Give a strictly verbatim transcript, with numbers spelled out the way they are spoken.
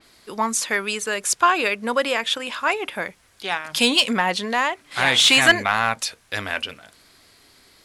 once her visa expired, nobody actually hired her. Yeah. Can you imagine that? I She's cannot an... imagine that.